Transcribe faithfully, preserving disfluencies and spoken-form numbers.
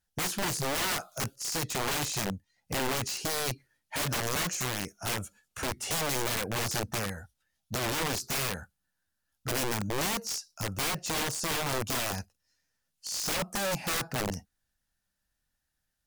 This was not a situation in which he had the luxury of pretending that it wasn't there. No, it was there. But in the midst of that jail cell in Gath, something happened